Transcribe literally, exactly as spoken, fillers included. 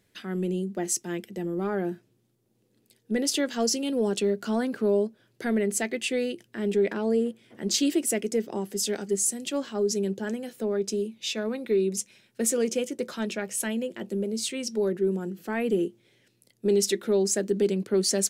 Harmony, Westbank, Demerara. Minister of Housing and Water Colin Crowell, Permanent Secretary Andrew Alley, and Chief Executive Officer of the Central Housing and Planning Authority, Sherwin Greaves, facilitated the contract signing at the Ministry's boardroom on Friday. Minister Crowell said the bidding process